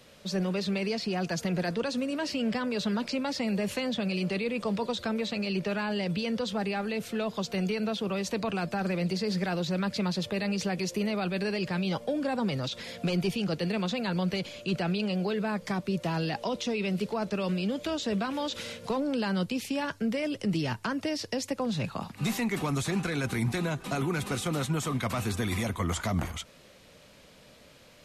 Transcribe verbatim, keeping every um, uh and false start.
De nubes medias y altas, temperaturas mínimas sin cambios, máximas en descenso en el interior y con pocos cambios en el litoral, vientos variables flojos tendiendo a suroeste por la tarde, veintiséis grados de máximas esperan Isla Cristina y Valverde del Camino, un grado menos, veinticinco tendremos en Almonte y también en Huelva capital. Ocho y veinticuatro minutos, vamos con la noticia del día. Antes, este consejo. Dicen que cuando se entra en la treintena, algunas personas no son capaces de lidiar con los cambios.